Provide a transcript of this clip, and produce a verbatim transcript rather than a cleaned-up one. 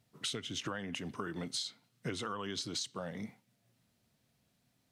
such as drainage improvements, as early as this spring.